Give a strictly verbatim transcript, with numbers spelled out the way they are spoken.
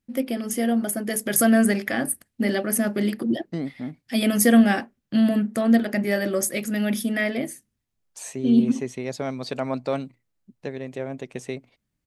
de que anunciaron bastantes personas del cast de la próxima película. Ujú. Ahí anunciaron a un montón de la cantidad de los X-Men originales. Sí, Y sí, sí, eso me emociona un montón. Definitivamente que sí.